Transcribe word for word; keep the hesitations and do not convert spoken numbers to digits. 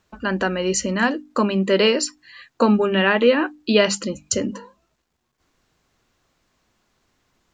planta medicinal, com interès, com vulnerària i astringent.